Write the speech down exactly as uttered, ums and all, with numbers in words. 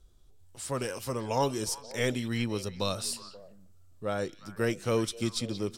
for the for the longest, Andy Reid was a bust, right? The great coach gets you to the